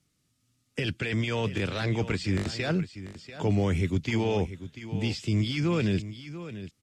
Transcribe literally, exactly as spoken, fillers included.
el premio de rango presidencial como ejecutivo distinguido en el